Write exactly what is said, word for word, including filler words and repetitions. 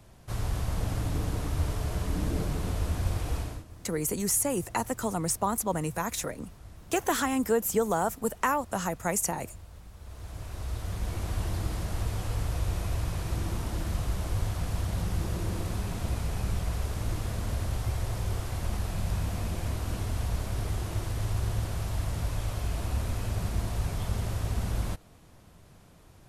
That use safe, ethical, and responsible manufacturing. Get the high-end goods you'll love without the high price tag.